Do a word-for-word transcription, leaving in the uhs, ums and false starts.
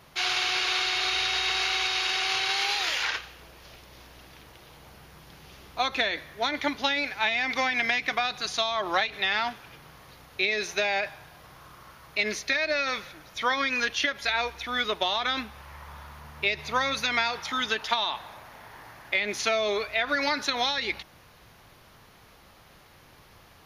Okay, one complaint I am going to make about the saw right now is that instead of throwing the chips out through the bottom, it throws them out through the top. And so every once in a while you